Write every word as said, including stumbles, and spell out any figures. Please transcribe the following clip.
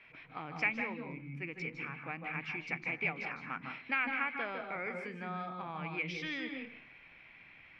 呃詹佑云这个检察官他去展开调查嘛。那他的儿子呢，呃也是